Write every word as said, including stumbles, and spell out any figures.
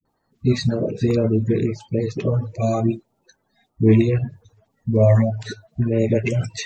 His novel "Zero Degree" is placed on par with William Burroughs' "Vacant Larch".